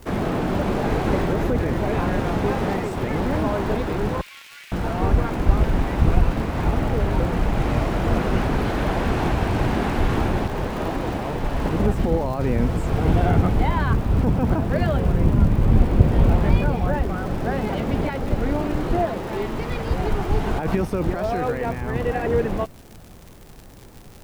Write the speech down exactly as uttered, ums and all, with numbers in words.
Looks like a look at this whole audience. Yeah, really. I feel so pressured right now.